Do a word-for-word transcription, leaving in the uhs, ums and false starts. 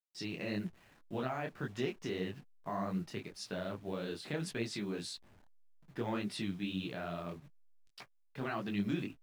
See, and what I predicted on Ticket Stub was Kevin Spacey was going to be uh, coming out with a new movie.